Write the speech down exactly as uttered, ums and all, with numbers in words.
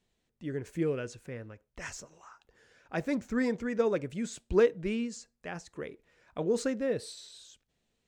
you're going to feel it as a fan. Like, that's a lot. I think three and three, though, like if you split these, that's great. I will say this.